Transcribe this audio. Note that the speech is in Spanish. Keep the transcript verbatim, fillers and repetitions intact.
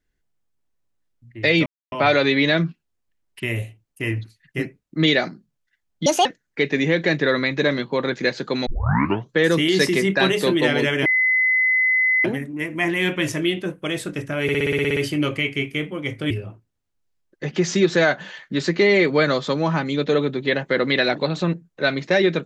Hey, Listo. Pablo, adivina. ¿Qué? ¿Qué? ¿Qué? Mira, yo sé que te dije que anteriormente era mejor retirarse como, pero Sí, sé sí, que sí, por eso, tanto mira, como mira, mira. tú, Me, me- me has leído el pensamiento, por eso te estaba diciendo qué, qué, qué, porque estoy... es que sí, o sea, yo sé que, bueno, somos amigos, todo lo que tú quieras, pero mira, las cosas son, la amistad y otra